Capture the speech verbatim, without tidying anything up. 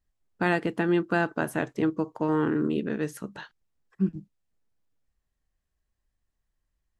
para que también pueda pasar tiempo con mi bebé sota.